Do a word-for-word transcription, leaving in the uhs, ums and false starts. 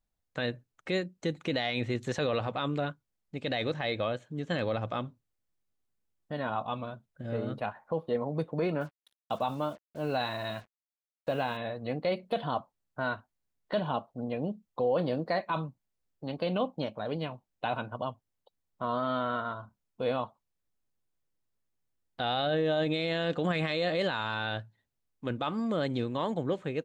Tại cái trên cái đàn thì sao gọi là hợp âm ta? Như cái đàn của thầy gọi như thế nào gọi là hợp âm? Thế nào hợp âm á? Thì Ờ. trời khúc vậy mà không biết không biết nữa. Hợp âm á nó là tức là những cái kết hợp ha, kết hợp những của những cái âm, những cái nốt nhạc lại với nhau tạo thành hợp âm. À, hiểu không? ờ ờ, Nghe cũng hay hay á, ý là mình bấm ờ, nhiều ngón cùng lúc thì cái